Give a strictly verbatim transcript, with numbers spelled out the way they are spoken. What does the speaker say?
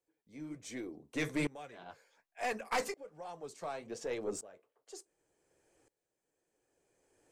you Jew, give me money. Yeah. And I think what Ron was trying to say was like, just